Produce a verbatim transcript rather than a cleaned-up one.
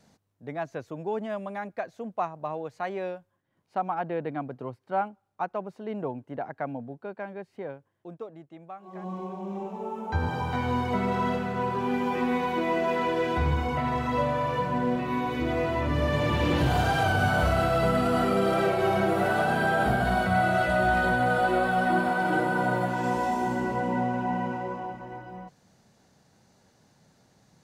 dengan sesungguhnya mengangkat sumpah bahawa saya sama ada dengan berterus terang atau berselindung tidak akan membukakan rahsia untuk ditimbangkan.